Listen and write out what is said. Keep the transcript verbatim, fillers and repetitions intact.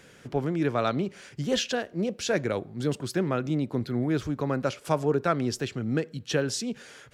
topowymi rywalami, jeszcze nie przegrał. W związku z tym Maldini kontynuuje swój komentarz. Faworytami jesteśmy my i Chelsea.